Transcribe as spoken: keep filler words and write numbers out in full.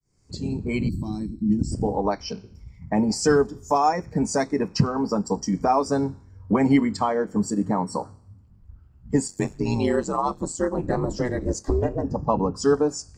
nineteen eighty-five municipal election, and he served five consecutive terms until two thousand, when he retired from city council. His fifteen years in office certainly demonstrated his commitment to public service